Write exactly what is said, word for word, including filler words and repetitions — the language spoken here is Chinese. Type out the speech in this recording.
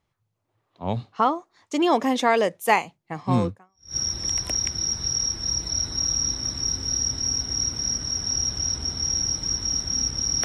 好，好，今天我看 Charlotte 在，然后刚、嗯